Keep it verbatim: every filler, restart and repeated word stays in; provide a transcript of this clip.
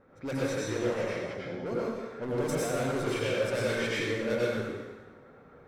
Letesz egy javaslatot, amit aztán közösen az ellenségével elő.